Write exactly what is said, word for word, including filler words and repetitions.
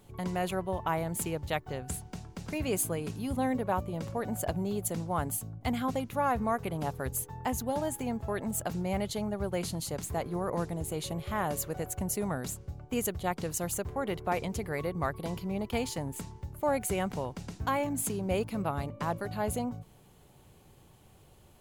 and measurable I M C objectives. Previously, you learned about the importance of needs and wants and how they drive marketing efforts, as well as the importance of managing the relationships that your organization has with its consumers. These objectives are supported by integrated marketing communications. For example, I M C may combine advertising,